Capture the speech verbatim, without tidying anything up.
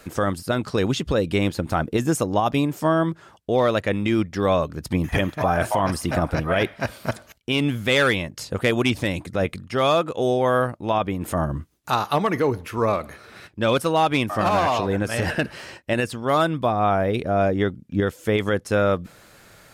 firms. It's unclear. We should play a game sometime. Is this a lobbying firm or like a new drug that's being pimped by a pharmacy company, right? Invariant. Okay, what do you think? Like drug or lobbying firm? Uh, I'm going to go with drug. No, it's a lobbying firm, oh, actually. And it's, and it's run by uh, your your favorite uh,